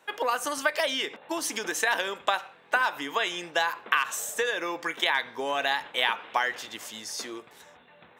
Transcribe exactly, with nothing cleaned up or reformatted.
Vai pular, senão você vai cair. Conseguiu descer a rampa, tá vivo ainda, acelerou, porque agora é a parte difícil.